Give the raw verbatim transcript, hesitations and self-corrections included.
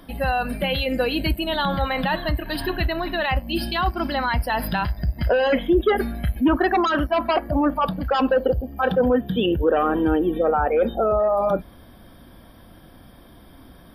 Că te-ai îndoit de tine la un moment dat, pentru că știu că de multe ori artiștii au problema aceasta. Uh, sincer, eu cred că m-a ajutat foarte mult faptul că am petrecut foarte mult singură în izolare. Uh,